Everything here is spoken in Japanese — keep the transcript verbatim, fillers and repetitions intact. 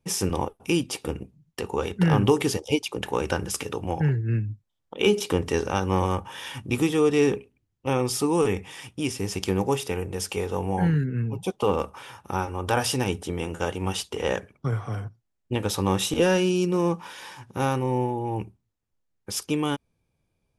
S の H 君って子がいた、あの、うん、同級生の H 君って子がいたんですけどうん、も、うん、H 君って、あの、陸上で、あの、すごいいい成績を残してるんですけれどうん、も、うん。ちょっと、あの、だらしない一面がありまして、はいはい。なんかその試合の、あの、隙間